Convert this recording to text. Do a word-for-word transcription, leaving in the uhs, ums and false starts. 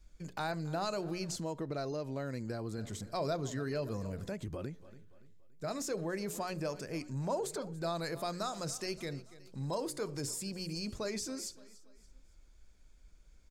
I'm not a weed smoker, but I love learning. That was interesting. Oh, that was Uriel Villanueva. Thank you, buddy. Donna said, where do you find Delta eight? Most of, Donna, if I'm not mistaken, most of the C B D places